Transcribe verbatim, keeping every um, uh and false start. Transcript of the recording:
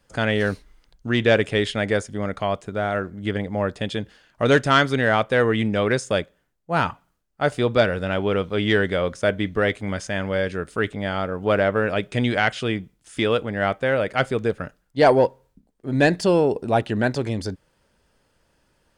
kind of your rededication, I guess, if you want to call it to that, or giving it more attention. Are there times when you're out there where you notice like, wow, I feel better than I would have a year ago because I'd be breaking my sandwich or freaking out or whatever? Like, can you actually feel it when you're out there? Like, I feel different. Yeah, well, mental, like your mental game's a